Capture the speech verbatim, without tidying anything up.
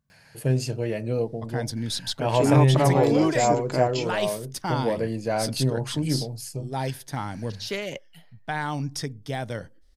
分析和研究的工作，然后三年之后我加入加入了中国的一家金融数据公司。Lifetime, we're bound together